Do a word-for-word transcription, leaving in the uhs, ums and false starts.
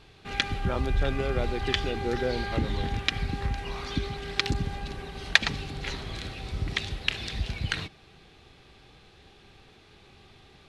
Ramachandra, Radhakrishna, Durga and Hanuman.